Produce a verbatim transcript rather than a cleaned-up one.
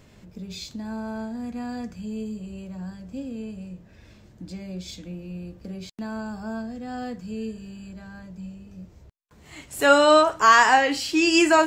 Krishna Radhe Radhe, Jai Shri Krishna Radhe Radhe. So uh, she is also